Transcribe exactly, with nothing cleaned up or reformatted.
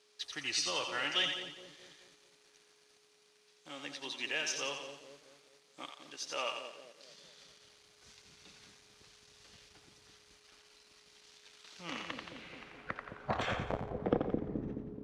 It's pretty slow, apparently. I don't think it's supposed to be that slow. Oh, it just stopped. Hmm.